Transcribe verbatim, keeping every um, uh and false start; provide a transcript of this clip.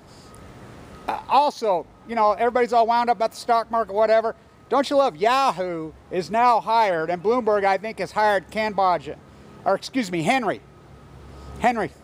Uh, also, you know, everybody's all wound up about the stock market, whatever. Don't you love Yahoo is now hired, and Bloomberg, I think, has hired Ken Bodgen, or excuse me, Henry. Henry.